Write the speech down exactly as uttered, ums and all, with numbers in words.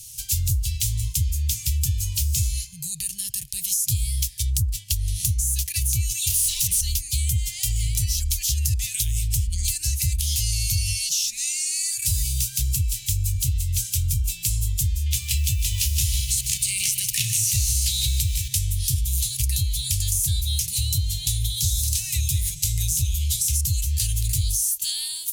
Губернатор по весне сократил яйцо в цене. Больше, больше набирай, не навек яичный рай. Скутерист открыл сезон, водка, мота, самогон. Дарил лихо по газам, но со скутер просто